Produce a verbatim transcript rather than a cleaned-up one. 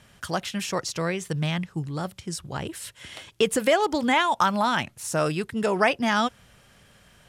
collection of short stories, The Man Who Loved His Wife. It's available now online, so you can go right now